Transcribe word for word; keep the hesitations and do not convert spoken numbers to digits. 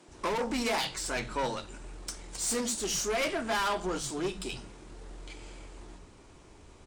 O B X, I call it. Since the Schrader valve was leaking,